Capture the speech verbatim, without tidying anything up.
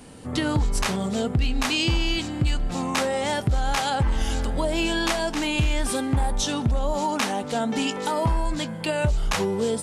Do it's gonna be me and you forever. The way you love me is unnatural, like I'm the only girl who is